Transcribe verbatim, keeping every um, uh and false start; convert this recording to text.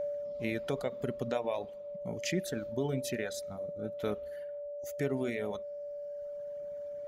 И то, как преподавал учитель, было интересно. Это впервые вот